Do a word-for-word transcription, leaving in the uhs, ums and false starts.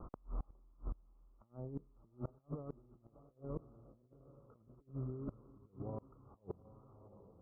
I recovered myself and continued to walk home.